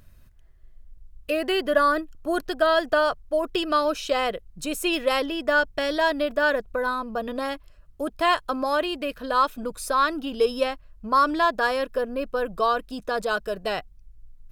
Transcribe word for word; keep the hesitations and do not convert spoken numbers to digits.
एह्‌दे दुरान, पुर्तगाल दा पोर्टिमाओ शैह्‌र, जिसी रैली दा पैह्‌ला निर्धारत पड़ांऽ बनना ऐ, उत्थै अमौरी दे खलाफ नुकसान गी लेइयै मामला दायर करने पर गौर कीता जा करदा ऐ।